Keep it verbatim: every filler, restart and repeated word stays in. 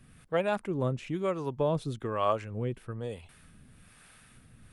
Right after lunch, you go to the boss's garage and wait for me.